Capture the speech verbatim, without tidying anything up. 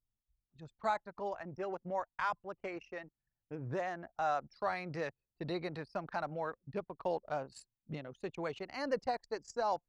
just practical and deal with more application than uh, trying to, to dig into some kind of more difficult uh, you know, situation. And the text itself